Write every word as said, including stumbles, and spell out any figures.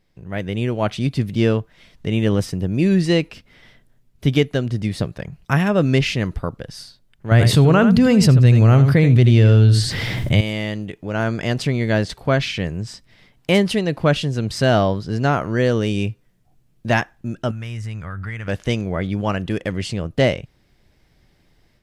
right? They need to watch a YouTube video. They need to listen to music to get them to do something. I have a mission and purpose, right? right. So, so when, when I'm doing, doing something, something, when I'm creating videos, and when I'm answering your guys' questions, answering the questions themselves is not really that amazing or great of a thing where you want to do it every single day.